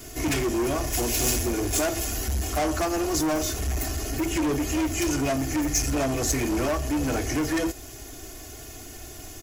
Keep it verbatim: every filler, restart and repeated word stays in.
İyi geliyor porsiyonluk börekler. Kalkanlarımız var. bir kilo, bir kilo iki yüz gram, bir kilo üç yüz gram arası geliyor. bin lira kilo fiyat.